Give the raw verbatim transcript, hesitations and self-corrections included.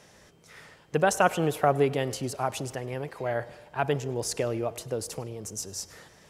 The best option is probably, again, to use options dynamic, where App Engine will scale you up to those twenty instances.